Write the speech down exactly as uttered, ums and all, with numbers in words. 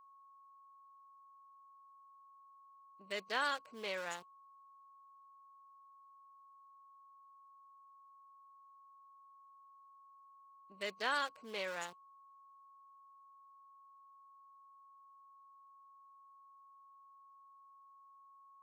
The Dark Mirror. The Dark Mirror.